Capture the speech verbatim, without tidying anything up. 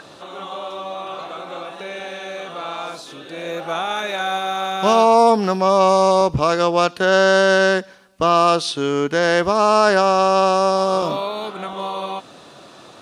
Om Namo Bhagavate Vasudevaya. Om Namo